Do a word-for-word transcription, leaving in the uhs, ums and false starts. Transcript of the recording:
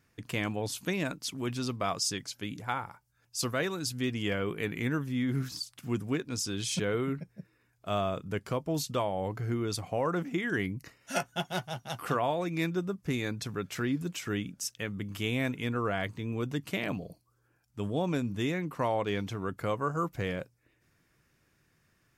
the camel's fence, which is about six feet high. Surveillance video and interviews with witnesses showed uh, the couple's dog, who is hard of hearing, crawling into the pen to retrieve the treats and began interacting with the camel. The woman then crawled in to recover her pet.